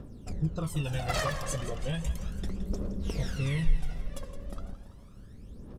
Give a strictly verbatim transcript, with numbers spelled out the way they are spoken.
Puter filmnya nonton sebelumnya. Oke.